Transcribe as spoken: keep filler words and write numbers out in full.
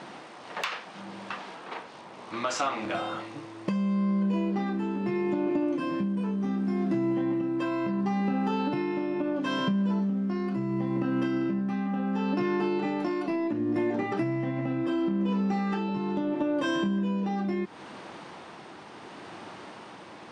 Masanga.